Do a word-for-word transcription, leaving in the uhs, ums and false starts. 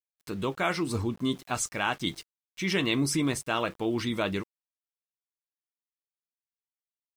dokážu zhutniť a skrátiť, čiže nemusíme stále používať